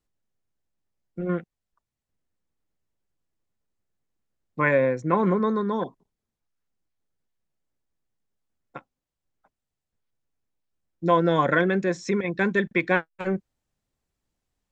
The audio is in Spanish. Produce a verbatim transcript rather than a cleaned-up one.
Mm, Pues no, no, no, no, no. Ah, No, no, realmente sí me encanta el picante.